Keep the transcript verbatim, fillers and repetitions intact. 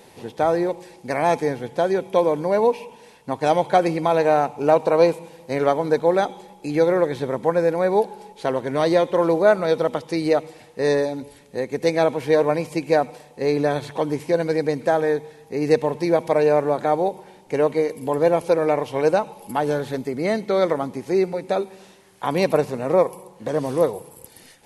su estadio, Granada tiene su estadio, todos nuevos. Nos quedamos Cádiz y Málaga la otra vez en el vagón de cola y yo creo que lo que se propone de nuevo, salvo que no haya otro lugar, no hay otra pastilla eh, eh, que tenga la posibilidad urbanística eh, y las condiciones medioambientales y deportivas para llevarlo a cabo, creo que volver a hacerlo en la Rosaleda, más allá del sentimiento, el romanticismo y tal, a mí me parece un error. Veremos luego.